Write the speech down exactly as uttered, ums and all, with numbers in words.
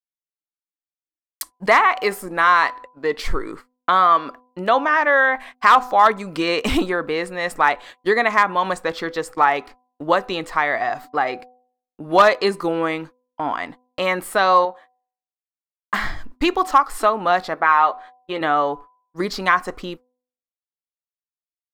that is not the truth. Um, no matter how far you get in your business, like, you're going to have moments that you're just like, what the entire F? Like, what is going on? And so people talk so much about, you know, reaching out to people,